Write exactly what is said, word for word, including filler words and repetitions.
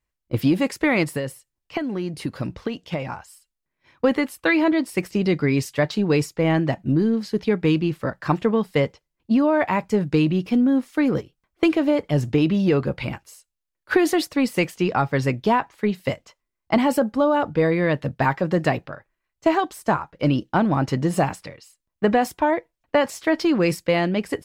if you've experienced this, can lead to complete chaos. With its three hundred sixty degree stretchy waistband that moves with your baby for a comfortable fit, your active baby can move freely. Think of it as baby yoga pants. Cruisers three sixty offers a gap-free fit and has a blowout barrier at the back of the diaper to help stop any unwanted disasters. The best part? That stretchy waistband makes it